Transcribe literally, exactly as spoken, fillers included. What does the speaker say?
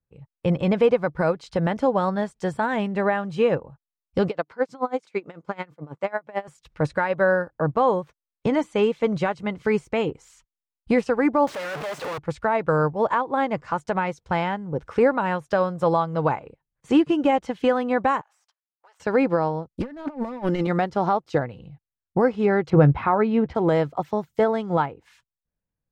an innovative approach to mental wellness designed around you. You'll get a personalized treatment plan from a therapist, prescriber, or both in a safe and judgment-free space. Your Cerebral therapist or prescriber will outline a customized plan with clear milestones along the way, so you can get to feeling your best. With Cerebral, you're not alone in your mental health journey. We're here to empower you to live a fulfilling life.